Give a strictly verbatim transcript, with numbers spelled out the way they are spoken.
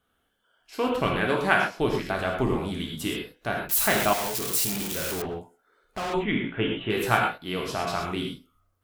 说 tornado catch 或许大家不容易理解，但菜刀就轻盈得多。刀具可以切菜，也有杀伤力。